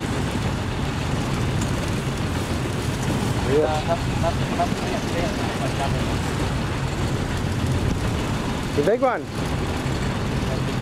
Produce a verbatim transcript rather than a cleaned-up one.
The big one.